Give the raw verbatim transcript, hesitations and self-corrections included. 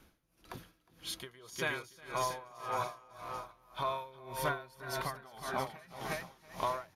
Just give you a sense of how fast this car goes. Okay? Okay? Alright.